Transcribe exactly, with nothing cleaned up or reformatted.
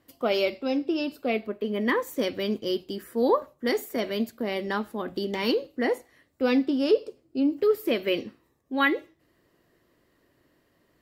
square twenty eight square போட்டிங்கன்னா seven eighty four plus seven ஸ்கொயர்னா forty nine plus twenty eight into seven one